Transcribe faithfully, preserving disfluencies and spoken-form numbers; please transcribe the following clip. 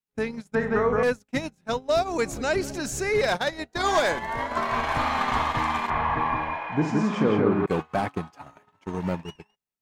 things they wrote as kids. Hello, it's nice to see you. How you doing? This is a show where we go back in time to remember the